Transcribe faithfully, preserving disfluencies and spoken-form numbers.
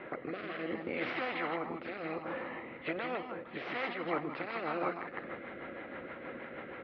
But man, you said you wouldn't tell. You know, you said you wouldn't talk.